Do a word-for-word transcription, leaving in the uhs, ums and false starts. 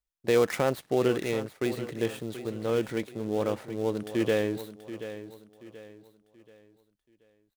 They were transported in freezing conditions with no drinking water for more than two days.